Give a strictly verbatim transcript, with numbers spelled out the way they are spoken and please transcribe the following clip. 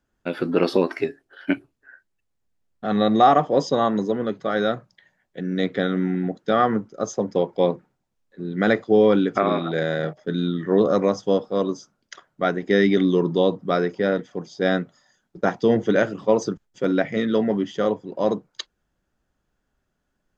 في الدراسات كده. انا اللي اعرف اصلا عن النظام الاقطاعي ده ان كان المجتمع متقسم طبقات. الملك هو اللي في اه. ال في الر- الراس فوق خالص. بعد كده يجي اللوردات، بعد كده الفرسان، وتحتهم في الاخر خالص الفلاحين اللي هم بيشتغلوا في الارض.